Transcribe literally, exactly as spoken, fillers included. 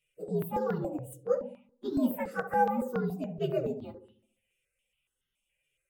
Bir insan oynadığı spor, bir insan hataların sonuçlarını devam ediyor.